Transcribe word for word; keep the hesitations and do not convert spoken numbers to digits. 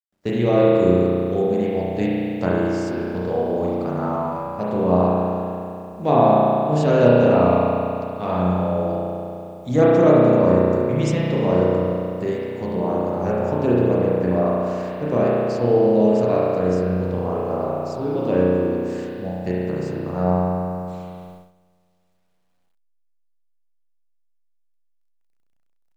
手際よく多めに持っていったりすることが多いかな。あとは、まあ、もしあれだったら、あの、イヤープラグとかはよく、耳栓とかはよく持っていくことはあるかな。やっぱホテルとかによっては、やっぱり騒音がうるさかったりすることもあるから、そういうことはよく持っていったりするかな。